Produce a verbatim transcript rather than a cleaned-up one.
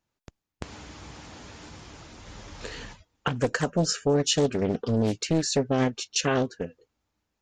Of the couple's four children, only two survived childhood.